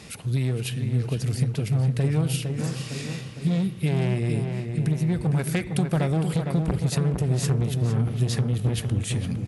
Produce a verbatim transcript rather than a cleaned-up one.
los judíos en mil cuatrocientos noventa y dos, y eh, en principio como efecto paradójico precisamente de esa misma, de esa misma expulsión.